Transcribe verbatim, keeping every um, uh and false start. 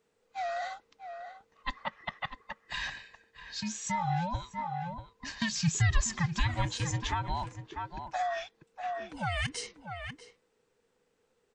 She's sorry. She's so descriptive when she's in trouble. What?